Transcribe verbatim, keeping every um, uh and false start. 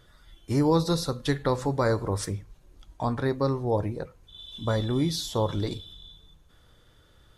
He was the subject of a biography, "Honorable Warrior", by Louis Sorel.